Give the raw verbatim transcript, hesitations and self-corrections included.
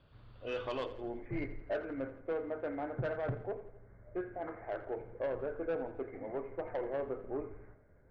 ايه خلاص. ومشيت قبل ما تقعد مثلا معانا سنه بعد الكورس تدفع نفس الكورس. اه ده كده منطقي، ما بقولش صح ولا غلط، بس بقول